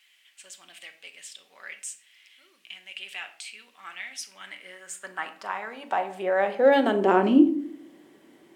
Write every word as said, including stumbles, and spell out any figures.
So it's one of their biggest awards. Ooh. And they gave out two honors. One is The Night Diary by Veera Hiranandani.